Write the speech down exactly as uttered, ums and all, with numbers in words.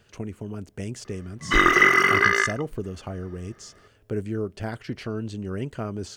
twenty-four month bank statements, you can settle for those higher rates. But if your tax returns and your income is